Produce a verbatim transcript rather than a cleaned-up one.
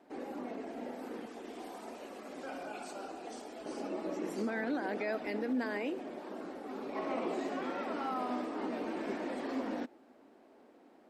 This is Mar-a-Lago, end of night.